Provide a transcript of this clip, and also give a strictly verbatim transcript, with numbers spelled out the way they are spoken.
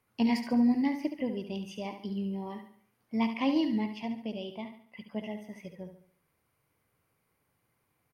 En las comunas de Providencia y Ñuñoa, la calle Marchant Pereira recuerda al sacerdote.